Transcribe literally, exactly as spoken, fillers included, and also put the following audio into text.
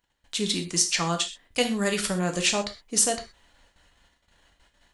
Duty discharged. Getting ready for another shot, he said.